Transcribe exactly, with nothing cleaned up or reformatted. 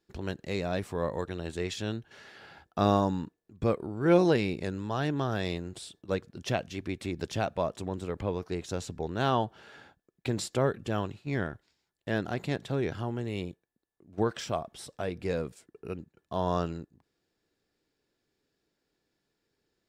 implement A I for our organization. Um, but really, in my mind, like the Chat G P T, the chatbots, the ones that are publicly accessible now, can start down here. And I can't tell you how many workshops I give on